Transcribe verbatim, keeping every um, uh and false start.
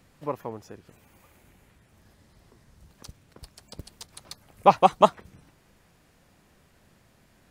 Performance ആയിരിക്കും. വാ വാ വാ